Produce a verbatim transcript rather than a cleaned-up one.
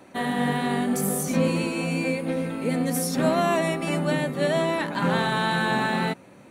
And see in the stormy weather.